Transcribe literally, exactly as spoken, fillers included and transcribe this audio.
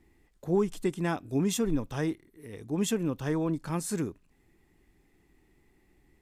広域的なゴミ処理の対、えー、ゴミ処理の対応に関する